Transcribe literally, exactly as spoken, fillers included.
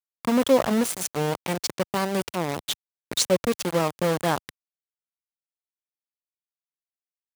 Commodore and Missus Moore entered the family carriage, which they pretty well filled up.